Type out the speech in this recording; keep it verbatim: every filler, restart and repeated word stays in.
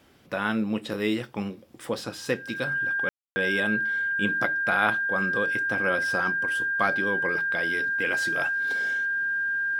estaban muchas de ellas con fosas sépticas, las cuales se veían impactadas cuando éstas rebalsaban por sus patios o por las calles de la ciudad.